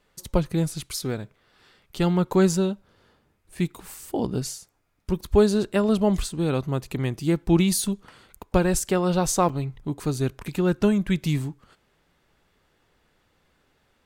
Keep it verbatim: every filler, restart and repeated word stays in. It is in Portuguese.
para as crianças perceberem. Que é uma coisa... Fico, foda-se. Porque depois elas vão perceber automaticamente. E é por isso que parece que elas já sabem o que fazer. Porque aquilo é tão intuitivo.